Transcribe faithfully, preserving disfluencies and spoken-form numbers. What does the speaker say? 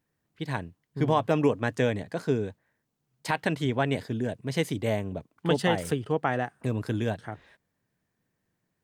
พี่ทันคือพอตำรวจมาเจอเนี่ยก็คือชัดทันทีว่าเนี่ยคือเลือดไม่ใช่สีแดงแบบไม่ใช่สีทั่วไปแล้วเออมันคือเลือดครับ